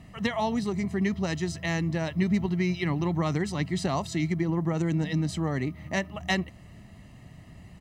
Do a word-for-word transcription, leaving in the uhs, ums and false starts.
they're always looking for new pledges and uh, new people to be, you know, little brothers like yourself. So you could be a little brother in the in the sorority. And and